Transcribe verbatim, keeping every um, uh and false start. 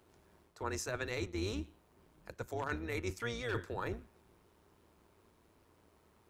twenty-seven A D, at the four hundred eighty-three year point,